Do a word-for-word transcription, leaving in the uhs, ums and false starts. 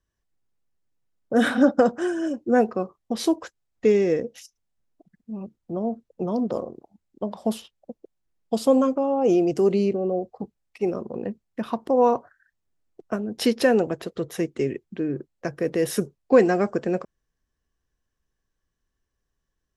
なんか、細くて、な、ななんだろうな。なんか細、細長い緑色のクッキーなのね。で、葉っぱは、あの、ちっちゃいのがちょっとついているだけですっごい長くて、なんか